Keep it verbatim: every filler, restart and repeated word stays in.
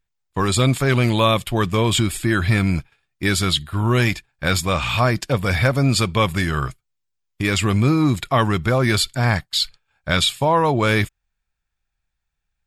For his unfailing love toward those who fear him is as great as the height of the heavens above the earth. He has removed our rebellious acts as far away